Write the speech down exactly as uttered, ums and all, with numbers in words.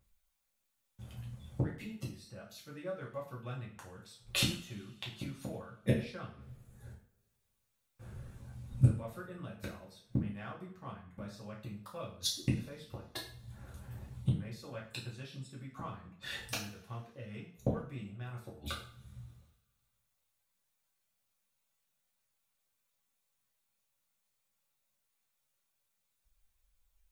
Repeat these steps for the other buffer blending ports Q two to Q four as shown. The buffer inlet valves may now be primed by selecting Close in the faceplate. You may select the positions to be primed in the pump A or B manifold.